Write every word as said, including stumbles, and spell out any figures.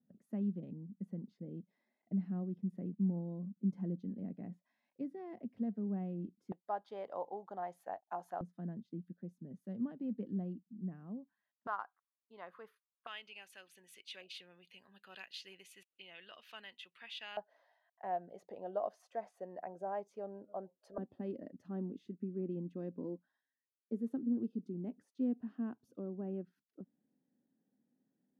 like saving essentially, and how we can save more intelligently, I guess. Is there a clever way to budget or organise ourselves financially for Christmas? So it might be a bit late now, but, you know, if we're finding ourselves in a situation where we think, oh my God, actually, this is, you know, a lot of financial pressure, um, it's putting a lot of stress and anxiety on onto my plate at a time which should be really enjoyable. Is there something that we could do next year, perhaps, or a way of, of